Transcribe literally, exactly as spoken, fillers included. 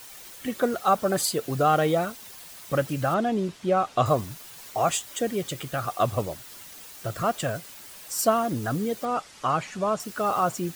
Electrical आपणस्य उदारया प्रतिदाननीत्या अहम् आश्चर्यचकितः अभवम्, तथा च सा नम्यता आश्वासिका आसीत्।